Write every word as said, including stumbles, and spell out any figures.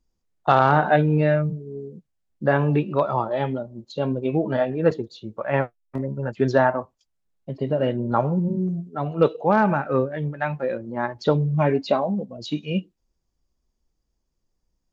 À, anh em đang định gọi hỏi em là xem mấy cái vụ này, anh nghĩ là chỉ chỉ có em mới là chuyên gia thôi. Anh thấy dạo này nóng nóng lực quá mà ở anh đang phải ở nhà trông hai đứa cháu của bà chị ấy.